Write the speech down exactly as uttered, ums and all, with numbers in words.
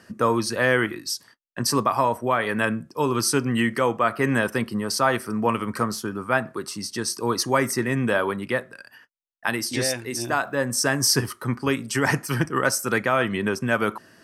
those areas until about halfway, and then all of a sudden you go back in there thinking you're safe, and one of them comes through the vent, which is just, or it's waiting in there when you get there. And it's just, yeah, it's yeah. that then sense of complete dread through the rest of the game. You know, it's never